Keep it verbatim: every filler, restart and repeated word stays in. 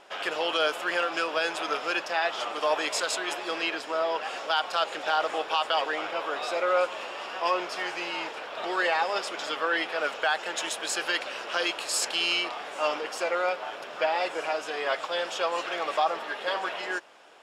Can hold a three hundred mil lens with a hood attached with all the accessories that you'll need as well. Laptop compatible, pop-out rain cover, et cetera. Onto the Borealis, which is a very kind of backcountry specific hike, ski, um, et cetera bag that has a uh, clamshell opening on the bottom for your camera gear.